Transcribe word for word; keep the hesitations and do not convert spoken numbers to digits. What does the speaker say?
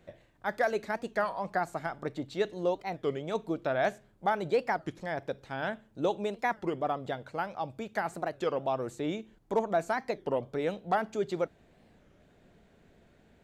อาการเลขาธิการองค์การสหประชาชาติโลกแอนโตนิโอ กูเตเรสบ้านในย้ายการปิดงานติดท้าโลกเมียนการปลุกบารมอย่างครั้งอมพิการสำหรับเจอร์บอลรูซีโปรดได้สร้างเกิดปลอมเปลี่ยนบ้านช่วยชีวิต